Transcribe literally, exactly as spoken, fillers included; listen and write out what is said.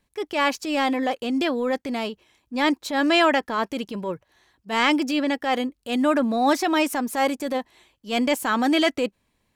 check cash ചെയ്യാനുള്ള എൻറെ ഊഴത്തിനായി ഞാൻ ക്ഷമയോടെ കാത്തിരിക്കുമ്പോൾ ബാങ്ക് ജീവനക്കാരൻ എന്നോട് മോശമായി സംസാരിച്ചത് എൻറെ സമനില തെ